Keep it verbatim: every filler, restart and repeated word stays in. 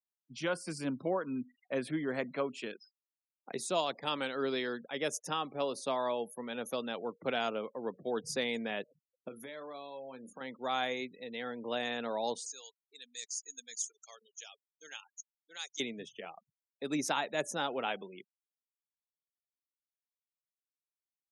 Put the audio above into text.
just as important as who your head coach is. I saw a comment earlier. I guess Tom Pelissero from N F L Network put out a, a report saying that Evero and Frank Wright and Aaron Glenn are all still in a mix in the mix for the Cardinals job. They're not. They're not getting this job. At least I. That's not what I believe.